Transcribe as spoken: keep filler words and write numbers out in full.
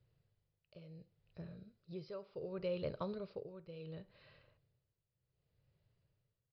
En um, jezelf veroordelen en anderen veroordelen